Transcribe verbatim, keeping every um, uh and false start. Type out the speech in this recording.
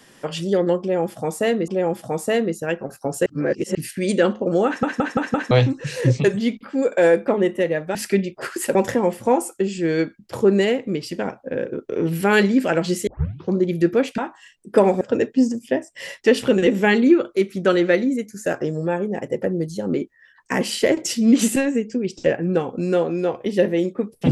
Alors je lis en anglais, en français, mais en français, mais c'est vrai qu'en français, c'est fluide hein, pour moi. Ouais. Du coup, euh, quand on était là-bas, parce que du coup, ça rentrait en France, je prenais, mais je sais pas, euh, vingt livres. Alors j'essayais de prendre des livres de poche, pas quand on prenait plus de place. Tu vois, je prenais vingt livres et puis dans les valises et tout ça. Et mon mari n'arrêtait pas de me dire, mais achète une liseuse et tout. Et j'étais là, non, non, non. Et j'avais une copine